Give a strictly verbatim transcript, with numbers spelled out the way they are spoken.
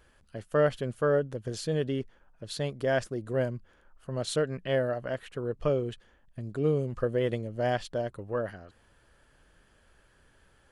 I first inferred the vicinity of Saint Ghastly Grim from a certain air of extra repose and gloom pervading a vast stack of warehouse.